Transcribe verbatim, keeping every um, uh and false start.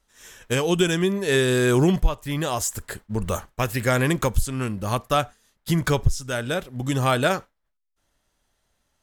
E, o dönemin e, Rum patriğini astık burada. Patrikhanenin kapısının önünde. Hatta kin kapısı derler. Bugün hala